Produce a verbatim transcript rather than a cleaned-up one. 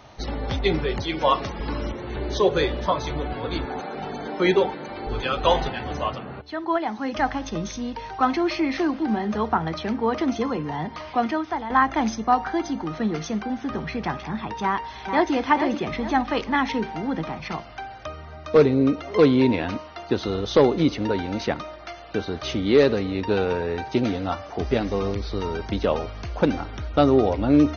一定会激发社会创新的活力，推动国家高质量的发展。全国两会召开前夕，广州市税务部门走访了全国政协委员、广州赛莱拉干细胞科技股份有限公司董事长陈海佳，了解他对减税降费、纳税服务的感受。二零二一年就是受疫情的影响，就是企业的一个经营啊，普遍都是比较困难。但是我们